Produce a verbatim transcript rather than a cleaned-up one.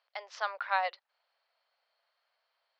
and some cried,